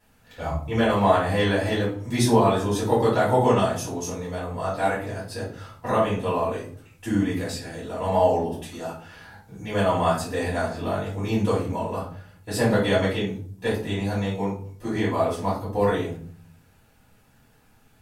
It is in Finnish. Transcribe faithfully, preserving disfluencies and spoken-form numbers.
Ja nimenomaan heille, heille visuaalisuus ja koko tämä kokonaisuus on nimenomaan tärkeää, että se ravintola oli tyylikäs ja heillä on oma olut ja nimenomaan, että se tehdään sillä niin kuin intohimolla. Ja sen takia mekin tehtiin ihan niin kuin pyhiinvaellusmatka Poriin